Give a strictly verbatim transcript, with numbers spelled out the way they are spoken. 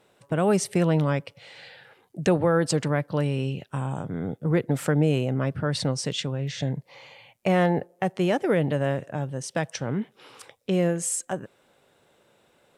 but always feeling like the words are directly um, written for me in my personal situation. And at the other end of the of the spectrum is uh,